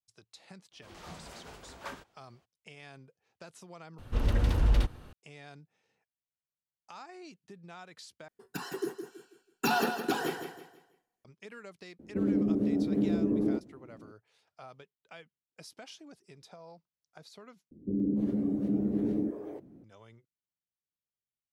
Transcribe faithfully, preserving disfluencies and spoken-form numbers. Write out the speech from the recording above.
the tenth gen processors. Um, and that's the one I'm, and I did not expect um, iterative update, iterative updates. Like, yeah, it'll be faster, whatever. Uh, but I, especially with Intel, I've sort of knowing